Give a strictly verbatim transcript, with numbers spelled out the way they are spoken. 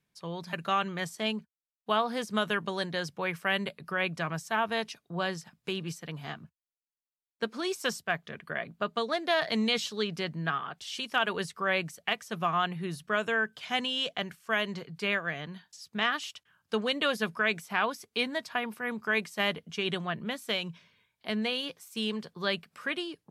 Sold had gone missing while his mother Belinda's boyfriend, Greg Domasavich, was babysitting him. The police suspected Greg, but Belinda initially did not. She thought it was Greg's ex Yvonne, whose brother Kenny and friend Darren smashed the windows of Greg's house in the time frame Greg said Jayden went missing, and they seemed like pretty